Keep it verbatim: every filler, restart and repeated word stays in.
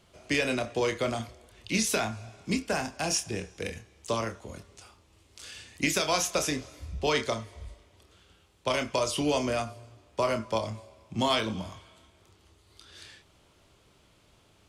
pienenä poikana, isä, mitä S D P tarkoittaa? Isä vastasi, poika, parempaa Suomea, parempaa maailmaa.